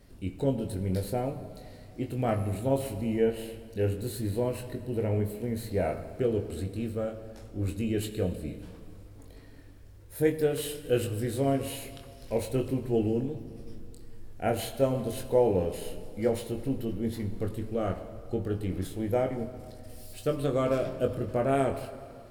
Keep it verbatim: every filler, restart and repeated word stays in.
e com determinação e tomar nos nossos dias as decisões que poderão influenciar pela positiva os dias que hão de vir. Feitas as revisões ao Estatuto do Aluno, à gestão das escolas e ao Estatuto do Ensino Particular, Cooperativo e Solidário, estamos agora a preparar